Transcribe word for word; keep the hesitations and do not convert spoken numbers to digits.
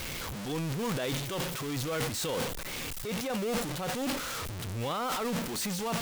বন্ধুৰ দায়িত্বত থৈ যোৱাৰ পিছত এতিয়া মোৰ কোঠাটোত ধোঁৱা আৰু পচি যোৱা